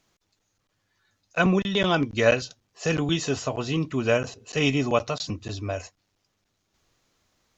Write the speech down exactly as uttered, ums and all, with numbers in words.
Amulli ameggaz, talwit d teɣzi n tudert, tayri d waṭas n tezmert.